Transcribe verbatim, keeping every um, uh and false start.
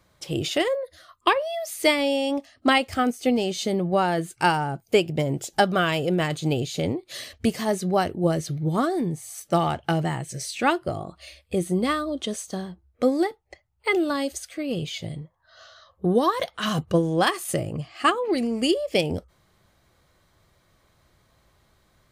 Consternation? Are you saying my consternation was a figment of my imagination? Because what was once thought of as a struggle is now just a blip in life's creation. What a blessing! How relieving!